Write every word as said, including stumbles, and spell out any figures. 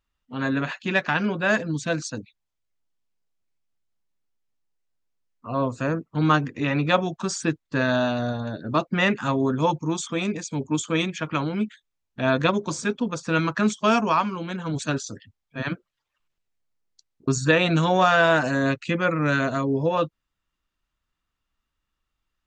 انا اللي بحكي لك عنه ده المسلسل. اه فاهم، هما ج- يعني جابوا قصة آه، باتمان او اللي هو بروس وين، اسمه بروس وين بشكل عمومي. آه، جابوا قصته بس لما كان صغير وعملوا منها مسلسل. فاهم؟ وازاي ان هو آه، كبر، آه، او هو